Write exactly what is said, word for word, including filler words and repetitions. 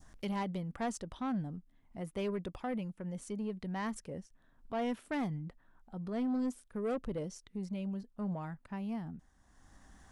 It had been pressed upon them, as they were departing from the city of Damascus, by a friend, a blameless chiropodist whose name was Omar Khayyam.